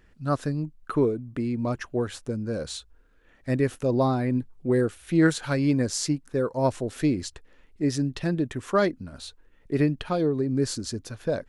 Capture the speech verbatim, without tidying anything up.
Nothing could be much worse than this. And if the line, where fierce hyenas seek their awful feast, is intended to frighten us, it entirely misses its effect.